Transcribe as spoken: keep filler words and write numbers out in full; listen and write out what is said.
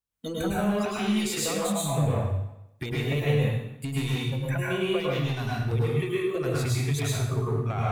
नोंथाङा जुदि एसेबां सम दं, बेनिखायनो दिनै नोंथांनि बायदिनो बयनिख्रुइबो गोनांसिन बेसादफोरखौ